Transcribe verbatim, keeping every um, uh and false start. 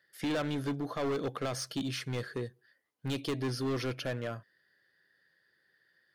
Chwilami wybuchały oklaski i śmiechy, niekiedy złorzeczenia.